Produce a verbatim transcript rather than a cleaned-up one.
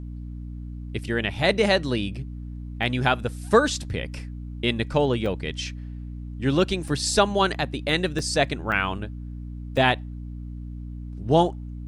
if you're in a head-to-head league and you have the first pick in Nikola Jokic, you're looking for someone at the end of the second round that won't